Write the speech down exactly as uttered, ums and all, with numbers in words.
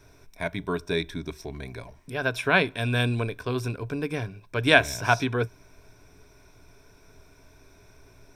Happy birthday to the flamingo. Yeah, that's right. And then when it closed and opened again. But yes, yes. happy birthday.